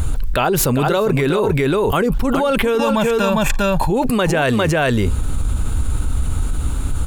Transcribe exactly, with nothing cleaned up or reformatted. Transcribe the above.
काल समुद्रावर गेलो गेलो आणि फुटबॉल खेळलो मस्त मस्त. खूप मजा आली मजा आली